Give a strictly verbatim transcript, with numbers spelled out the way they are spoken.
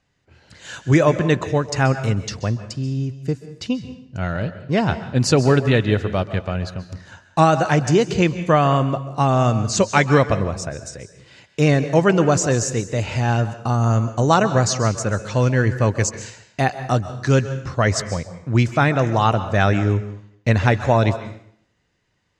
We opened in Corktown in twenty fifteen. All right. Yeah. And so where did the idea for Bobcat Bounties come from? Uh, the idea came from, um, so I grew up on the west side of the state. And over in the west side of the state, they have um, a lot of restaurants that are culinary focused at a good price point. We find a lot of value and high quality